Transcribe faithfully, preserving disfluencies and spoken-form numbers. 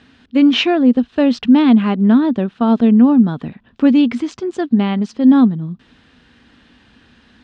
Then surely the first man had neither father nor mother, for the existence of man is phenomenal.